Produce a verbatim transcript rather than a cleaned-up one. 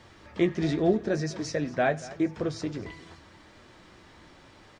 entre outras especialidades e procedimentos.